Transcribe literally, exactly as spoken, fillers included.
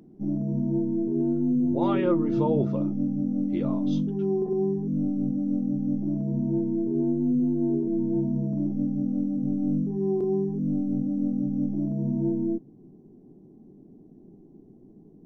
"Why a revolver?" he asked.